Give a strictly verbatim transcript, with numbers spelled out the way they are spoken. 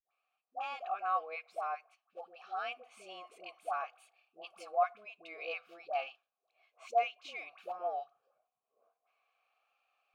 And on our website for behind-the-scenes insights into what we do every day. Stay tuned for more.